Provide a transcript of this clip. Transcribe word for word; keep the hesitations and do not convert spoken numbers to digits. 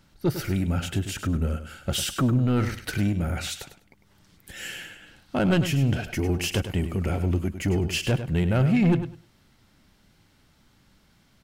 The three-masted schooner, a schooner three-mast. I mentioned George Stepney. We're going to have a look at George Stepney. Now, he had